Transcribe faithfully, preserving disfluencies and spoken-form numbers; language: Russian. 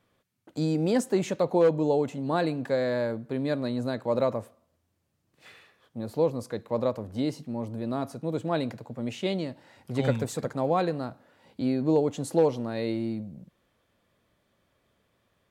И место еще такое было очень маленькое, примерно, не знаю, квадратов, мне сложно сказать, квадратов десять, может, двенадцать. Ну, то есть маленькое такое помещение, где как-то все так навалено. И было очень сложно. И